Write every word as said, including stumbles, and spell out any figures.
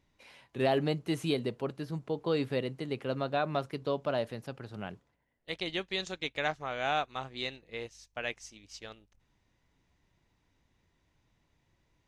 Realmente sí, el deporte es un poco diferente el de Krav Maga, más que todo para defensa personal. Es que yo pienso que Krav Maga más bien es para exhibición.